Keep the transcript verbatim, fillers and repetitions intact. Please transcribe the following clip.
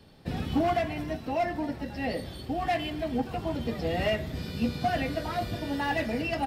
கூட நின்று தோள் கொடுத்துட்டு கூட நின்று முட்டு கொடுத்துட்டு இப்ப ரெண்டு மாசத்துக்கு முன்னாலே வெளியே